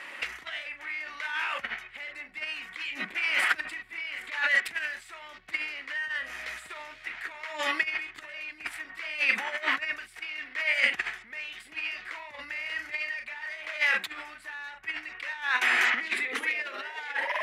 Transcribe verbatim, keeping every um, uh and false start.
Play real loud, head and days getting pissed, touching fist, gotta turn something on, something cool, maybe play me some Dave, old Emerson, man, makes me a call, man, man, I gotta have tunes hop in the car, music real loud.